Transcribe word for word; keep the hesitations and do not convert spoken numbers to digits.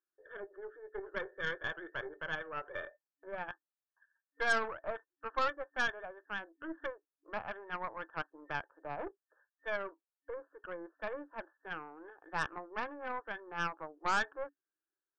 kind of goofy things I share with everybody, but I love it. Yeah. So if, before we get started, I just want to briefly let everyone know what we're talking about today. So basically, studies have shown that millennials are now the largest